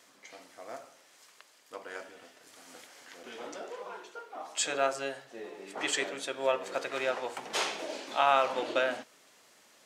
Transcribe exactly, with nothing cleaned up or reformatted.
Trzeba Michale? Dobra, ja biorę. Trzy razy w pierwszej trójce było albo w kategorii albo w A, albo B.